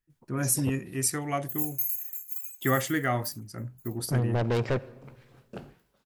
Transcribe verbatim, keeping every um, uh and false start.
Então, assim, esse é o lado que eu, que eu acho legal, assim, sabe? Que eu gostaria. Ainda bem que eu